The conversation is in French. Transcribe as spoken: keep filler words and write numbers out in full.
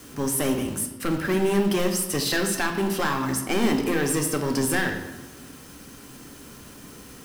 savings, from premium gifts to show-stopping flowers and irresistible dessert.